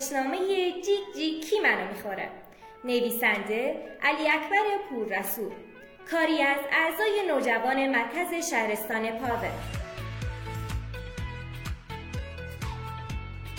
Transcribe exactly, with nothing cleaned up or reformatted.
نامه جیک جیک کی منو میخوره؟ نویسنده علی اکبر پوررسول، کاری از اعضای نوجوان مرکز شهرستان پاور.